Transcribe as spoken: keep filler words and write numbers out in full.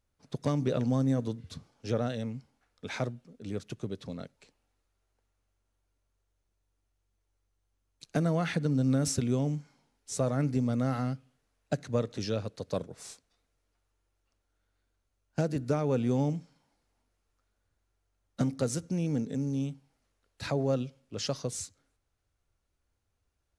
تقام بألمانيا ضد جرائم الحرب اللي ارتكبت هناك. أنا واحد من الناس اليوم صار عندي مناعة أكبر تجاه التطرف. هذه الدعوة اليوم أنقذتني من أني تحول لشخص